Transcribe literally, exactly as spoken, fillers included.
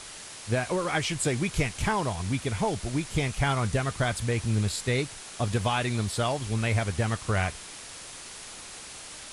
that, or I should say we can't count on, we can hope, but we can't count on Democrats making the mistake of dividing themselves when they have a Democrat